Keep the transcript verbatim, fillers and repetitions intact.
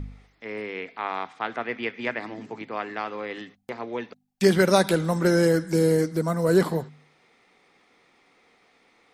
eh, a falta de diez días dejamos un poquito al lado el ya ha vuelto. Sí, es verdad que el nombre de, de, de Manu Vallejo